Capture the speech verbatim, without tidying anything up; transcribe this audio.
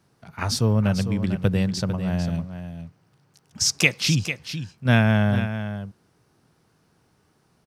aso na aso nabibili na pa din sa mga, sa mga sketchy, sketchy na, na